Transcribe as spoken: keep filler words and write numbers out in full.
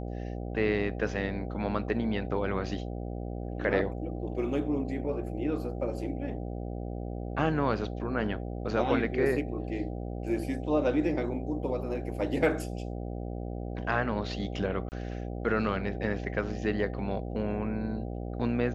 te, te hacen como mantenimiento o algo así, Ah, creo. loco, pero no hay por un tiempo definido, o sea, es para siempre. Ah, no, eso es por un año. O sea, Ah, ponle entonces sí, que... porque te decís toda la vida en algún punto va a tener que fallar. Ah, no, sí, claro. Pero no, en, es- en este caso sí sería como un, un mes